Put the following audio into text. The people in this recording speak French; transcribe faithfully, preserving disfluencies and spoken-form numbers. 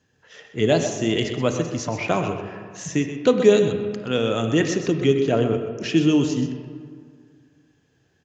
Et là, c'est Ace Combat sept qui s'en charge. C'est Top Gun, le, un D L C Top Gun qui arrive chez eux aussi.